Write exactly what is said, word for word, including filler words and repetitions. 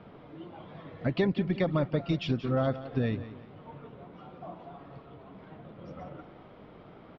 I came to pick up my package that arrived today.